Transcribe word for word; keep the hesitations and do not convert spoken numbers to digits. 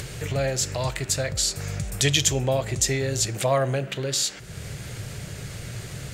players, architects, digital marketeers, environmentalists.